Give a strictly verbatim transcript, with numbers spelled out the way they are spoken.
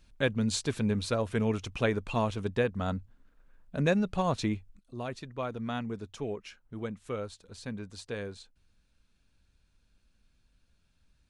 Edmund stiffened himself in order to play the part of a dead man, and then the party, lighted by the man with the torch, who went first, ascended the stairs.